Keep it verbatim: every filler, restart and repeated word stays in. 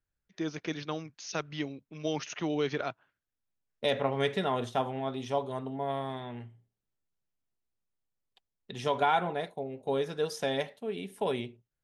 certeza que eles não sabiam o monstro que o WoW ia virar. É, provavelmente não. Eles estavam ali jogando uma. Eles jogaram, né, com coisa, deu certo e foi.